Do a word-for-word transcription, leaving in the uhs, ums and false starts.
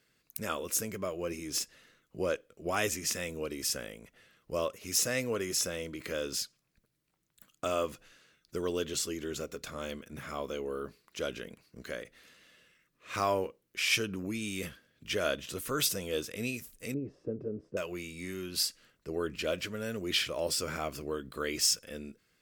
Now, let's think about what he's, what, why is he saying what he's saying? Well, he's saying what he's saying because of the religious leaders at the time and how they were judging. Okay. How should we judge? The first thing is any, any sentence that we use the word judgment in, we should also have the word grace in,